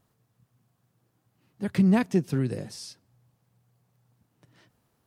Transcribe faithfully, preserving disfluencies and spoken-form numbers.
They're connected through this.